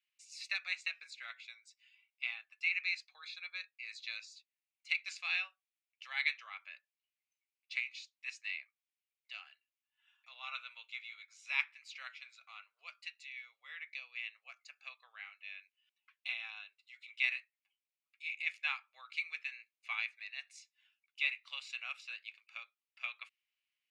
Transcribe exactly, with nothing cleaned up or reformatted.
step-by-step instructions, and the database portion of it is just take this file, drag and drop it, change this name, done. A lot of them will give you exact instructions on what to do, where to go in, what to poke around in, and you can get it, if not working within five minutes, get it close enough so that you can poke, poke a